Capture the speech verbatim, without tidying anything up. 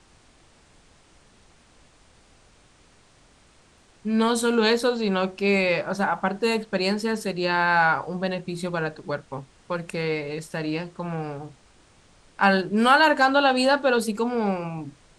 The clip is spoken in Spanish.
No solo eso, sino que, o sea, aparte de experiencia, sería un beneficio para tu cuerpo, porque estarías como, al, no alargando la vida, pero sí como